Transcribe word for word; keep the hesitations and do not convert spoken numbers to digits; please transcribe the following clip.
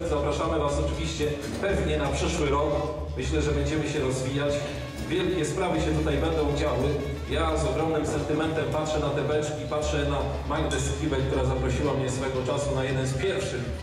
Zapraszamy Was oczywiście pewnie na przyszły rok. Myślę, że będziemy się rozwijać. Wielkie sprawy się tutaj będą działy. Ja z ogromnym sentymentem patrzę na te beczki, patrzę na Magdę Skibek, która zaprosiła mnie swego czasu na jeden z pierwszych